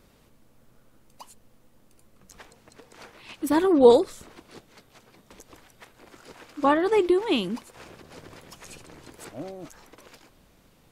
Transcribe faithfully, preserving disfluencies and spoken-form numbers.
Is that a wolf? What are they doing?